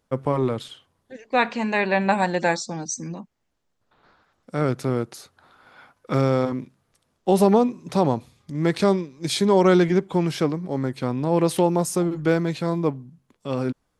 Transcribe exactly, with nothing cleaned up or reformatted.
Yaparlar. Çocuklar kendi aralarında halleder sonrasında. Evet, evet. Ee, O zaman tamam. Mekan işini orayla gidip konuşalım, o mekanla. Orası olmazsa bir B mekanı da